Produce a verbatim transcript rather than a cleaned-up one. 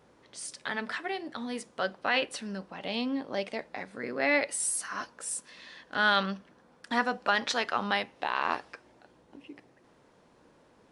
Just, and I'm covered in all these bug bites from the wedding. Like, they're everywhere. It sucks. Um, I have a bunch like on my back.